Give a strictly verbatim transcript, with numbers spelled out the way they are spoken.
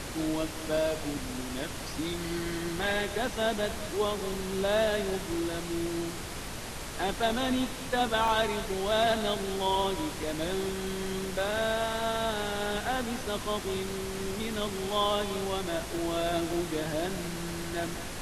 توفى كل نفس ما كسبت وهم لا يظلمون أفمن اتبع رضوان الله كمن باء بسخط من الله ومأواه جهنم